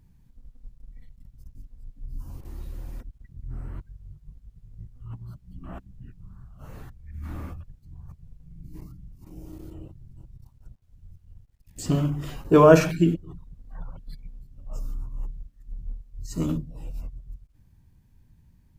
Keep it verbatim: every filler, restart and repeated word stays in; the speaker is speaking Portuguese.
Sim, eu acho que sim.